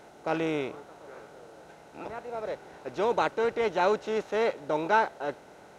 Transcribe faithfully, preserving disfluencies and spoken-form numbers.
काली जो बाटोटे जाऊँगी से डंगा